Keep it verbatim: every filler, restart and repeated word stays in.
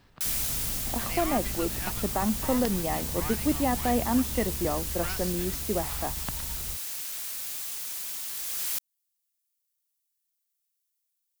Ychwanegwyd at y banc olyniau o ddigwyddiadau anffurfiol dros y mis diwethaf.